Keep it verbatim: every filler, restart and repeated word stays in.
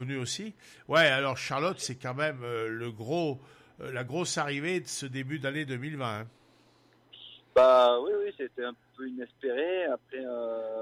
Connu aussi. Ouais, alors Charlotte, c'est quand même euh, le gros, euh, la grosse arrivée de ce début d'année deux mille vingt. Hein. Bah oui, oui, c'était un peu inespéré. Après, euh,